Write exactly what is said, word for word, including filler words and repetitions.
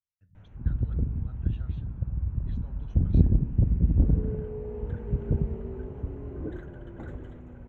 destinat a l'acumulat de xarxa és del dos per cent.